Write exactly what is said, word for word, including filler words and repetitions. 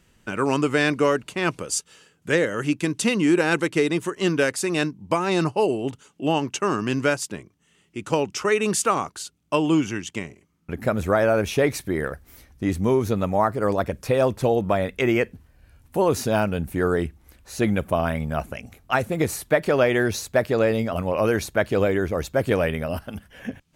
on the Vanguard campus. There, he continued advocating for indexing and buy and hold long-term investing. He called trading stocks a loser's game. It comes right out of Shakespeare. These moves in the market are like a tale told by an idiot, full of sound and fury, signifying nothing. I think it's speculators speculating on what other speculators are speculating on.